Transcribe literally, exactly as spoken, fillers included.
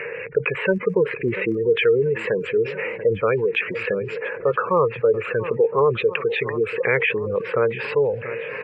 But the sensible species which are in the senses, and by which we sense, are caused by the sensible object which exists actually outside the soul.